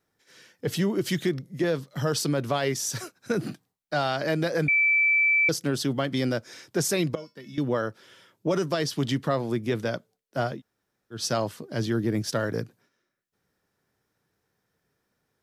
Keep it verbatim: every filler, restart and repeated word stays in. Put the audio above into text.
If you if you could give her some advice, uh, and and listeners who might be in the, the same boat that you were, what advice would you probably give that uh, yourself as you're getting started?